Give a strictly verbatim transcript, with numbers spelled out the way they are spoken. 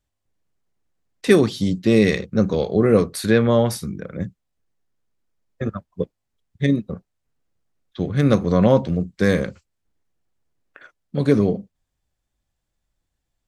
手を引いて、なんか俺らを連れ回すんだよね。変な子、変な、そう、変な子だなと思って、まあけど、